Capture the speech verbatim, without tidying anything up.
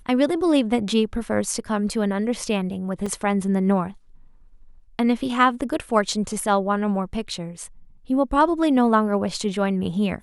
I really believe that G prefers to come to an understanding with his friends in the north. And if he have the good fortune to sell one or more pictures, he will probably no longer wish to join me here.